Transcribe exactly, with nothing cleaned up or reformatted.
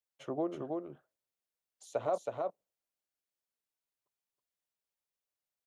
شغل شغل السحاب السحاب